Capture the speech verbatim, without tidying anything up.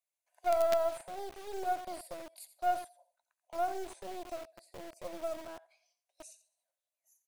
For three game episodes plus one free episodes in the this